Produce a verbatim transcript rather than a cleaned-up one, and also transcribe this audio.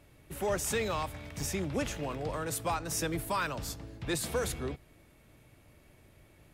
For a sing-off to see which one will earn a spot in the semifinals. This first group